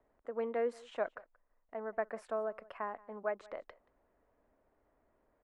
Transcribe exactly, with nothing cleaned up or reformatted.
The windows shook, and Rebecca stole like a cat and wedged it.